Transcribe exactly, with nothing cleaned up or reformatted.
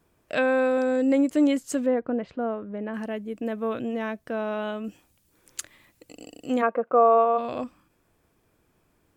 Uh, není to nic, co by jako nešlo vynahradit nebo nějak, uh, nějak jako